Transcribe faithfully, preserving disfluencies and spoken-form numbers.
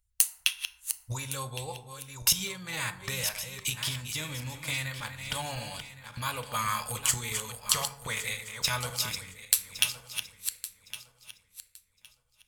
Wi lobo tye me adek I kin jami mukene madongo ma Lubanga ocweyo cok kwede calo ceng.